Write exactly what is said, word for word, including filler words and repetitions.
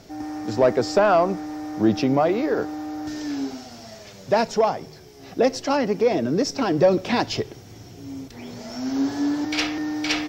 It's like a sound reaching my ear. That's right. Let's try it again, and this time don't catch it.